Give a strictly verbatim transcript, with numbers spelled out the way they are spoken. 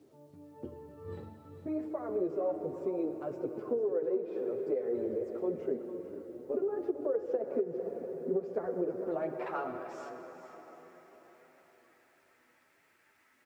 Beef farming is often seen as the poor relation of dairy in this country. But imagine for a second you were starting with a blank canvas.